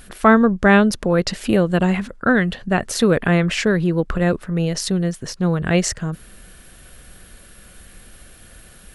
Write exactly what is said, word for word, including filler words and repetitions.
Farmer Brown's boy to feel that I have earned that suet I am sure he will put out for me as soon as the snow and ice come.